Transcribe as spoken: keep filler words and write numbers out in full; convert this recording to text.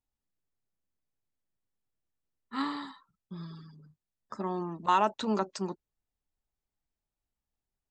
음. 그럼 마라톤 같은 것